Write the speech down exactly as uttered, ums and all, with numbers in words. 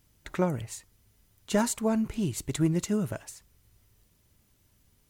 Cloris. Just one piece between the two of us.